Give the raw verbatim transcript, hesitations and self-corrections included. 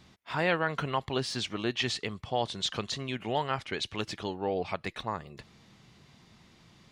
Hierakonpolis's religious importance continued long after its political role had declined.